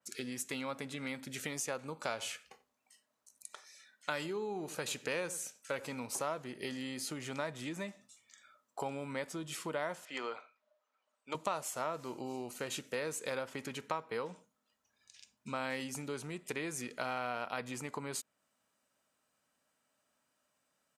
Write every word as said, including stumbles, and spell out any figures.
eles têm um atendimento diferenciado no caixa. Aí o FastPass, para quem não sabe, ele surgiu na Disney como método de furar a fila. No passado, o FastPass era feito de papel, mas em dois mil e treze a, a Disney começou